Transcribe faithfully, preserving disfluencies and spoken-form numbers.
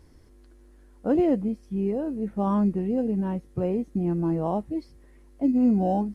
Earlier this year we found a really nice place near my office and we moved